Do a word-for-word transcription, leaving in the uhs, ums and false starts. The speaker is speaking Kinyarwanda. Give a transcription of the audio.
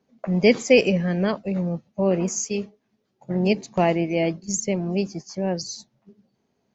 ndetse ihana uyu mupolisi ku myitwarire yagize muri iki kibazo